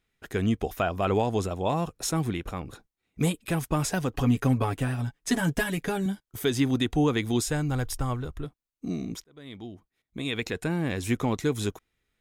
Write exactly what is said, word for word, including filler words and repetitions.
reconnu pour faire valoir vos avoirs sans vous les prendre. Mais quand vous pensez à votre premier compte bancaire, tu sais, dans le temps à l'école, là, vous faisiez vos dépôts avec vos scènes dans la petite enveloppe. Là. Hum, c'était bien beau. Mais avec le temps, ce vieux compte-là vous a coûté